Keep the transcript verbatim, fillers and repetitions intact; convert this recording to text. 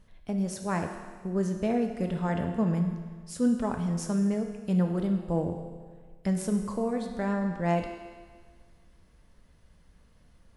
And his wife, who was a very good-hearted woman, soon brought him some milk in a wooden bowl, and some coarse brown bread